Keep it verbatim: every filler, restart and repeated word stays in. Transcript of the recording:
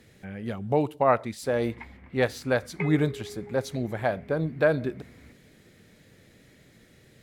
uh, you know, both parties say, yes, let's, we're interested, let's move ahead. Then, then the,